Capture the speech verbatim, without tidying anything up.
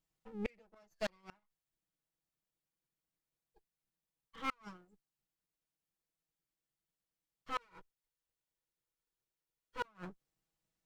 Video calls करेगा। हाँ हाँ हाँ